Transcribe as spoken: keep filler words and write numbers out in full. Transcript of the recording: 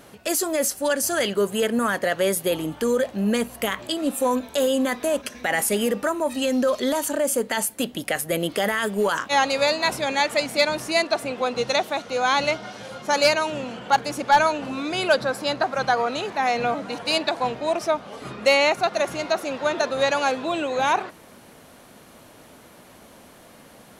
Es un esfuerzo del gobierno a través del INTUR, MEFCA, INIFON e INATEC para seguir promoviendo las recetas típicas de Nicaragua. A nivel nacional se hicieron ciento cincuenta y tres festivales, salieron, participaron mil ochocientos protagonistas en los distintos concursos. De esos trescientos cincuenta tuvieron algún lugar.